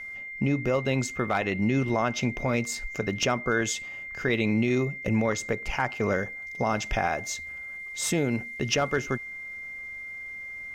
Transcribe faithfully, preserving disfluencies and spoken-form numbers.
New buildings provided new launching points for the jumpers, creating new and more spectacular launch pads. Soon, the jumpers were